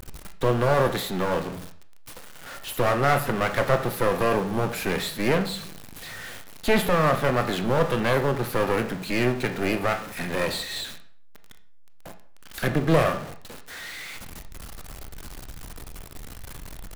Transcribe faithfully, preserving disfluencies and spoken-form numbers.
τον όρο της συνόδου, στο ανάθεμα κατά του Θεοδόρου Μόψου Εστίας και στον αναθεματισμό των έργων του Θεοδωρή του Κύρου και του Ήβα Ενδέσης. Επιπλέον,